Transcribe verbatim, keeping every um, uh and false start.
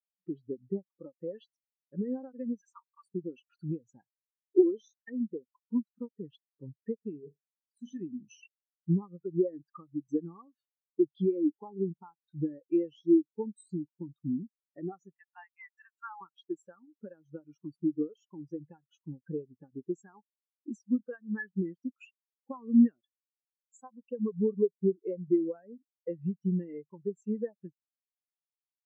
da D E C Proteste, a maior organização de consumidores portuguesa. Hoje, em D E C ponto proteste ponto pt, sugerimos nova variante covid dezanove, o que é e qual o impacto da E G ponto cinco ponto um, a nossa campanha Travão à Prestação para ajudar os consumidores com os encargos com o crédito à habitação e seguro para animais domésticos, qual o melhor? Sabe o que é uma burla por M B W A I? A vítima é convencida a fazer